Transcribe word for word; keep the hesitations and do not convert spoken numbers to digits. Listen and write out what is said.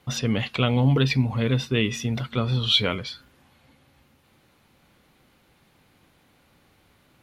Se mezclan hombres y mujeres de distintas clases sociales.